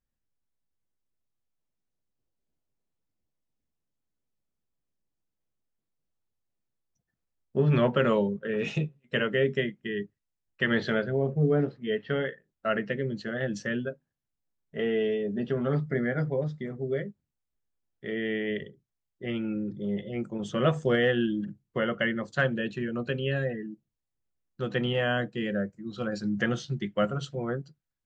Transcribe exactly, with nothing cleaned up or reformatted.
Uf, no, pero eh, creo que, que, que, que mencionaste juegos muy buenos. Y de hecho, eh, ahorita que mencionas el Zelda, eh, de hecho, uno de los primeros juegos que yo jugué eh, en, eh, en consola fue el, fue el Ocarina of Time. De hecho, yo no tenía el, no tenía que era, ¿qué consola es? El Nintendo sesenta y cuatro en su momento.